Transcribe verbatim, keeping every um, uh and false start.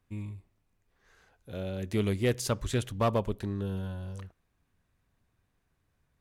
ε, αιτιολογία της απουσίας του Μπάμπα από την... Ε,